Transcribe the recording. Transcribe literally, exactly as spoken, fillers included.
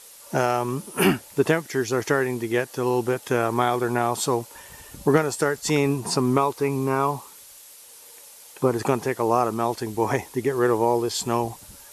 um, the temperatures are starting to get a little bit uh, milder now, so we're going to start seeing some melting now. But it's going to take a lot of melting, boy, to get rid of all this snow.